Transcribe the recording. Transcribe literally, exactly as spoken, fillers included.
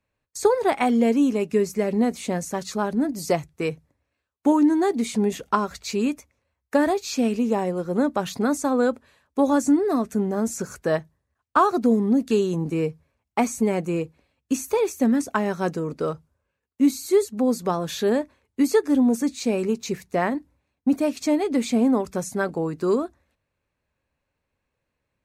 Sonra əlləri ilə gözlərinə düşən saçlarını düzəltdi. Boynuna düşmüş ağ çit, qara çiçəkli yaylığını başına salıb, boğazının altından sıxdı. Ağ donunu geyindi, əsnədi, istər-istəməz ayağa durdu. Üzsüz boz balışı, üzü qırmızı çiçəkli çiftdən, mitəkçəni döşəyin ortasına qoydu